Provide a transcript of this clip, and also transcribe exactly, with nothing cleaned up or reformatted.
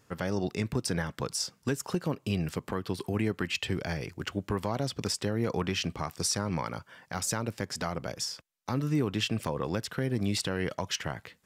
Available inputs and outputs. Let's click on In for Pro Tools Audio Bridge two A, which will provide us with a stereo audition path for SoundMiner, our sound effects database. Under the audition folder, let's create a new stereo aux track.